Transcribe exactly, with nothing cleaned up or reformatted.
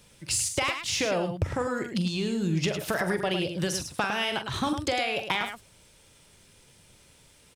stat show per usual for everybody this fine hump day after